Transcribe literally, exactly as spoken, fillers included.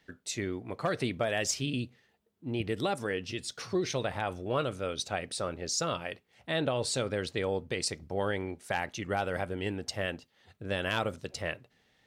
to McCarthy. But as he needed leverage, it's crucial to have one of those types on his side. And also there's the old basic boring fact, you'd rather have him in the tent than out of the tent.